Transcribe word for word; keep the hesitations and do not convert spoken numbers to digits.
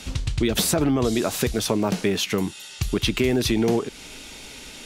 We have seven millimeter thickness on that bass drum, which again, as you know,